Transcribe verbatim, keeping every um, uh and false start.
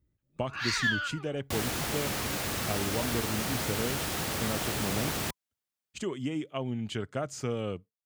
pact de sinucidere politică al oamenilor din U S R în acest moment. Știu, ei au încercat să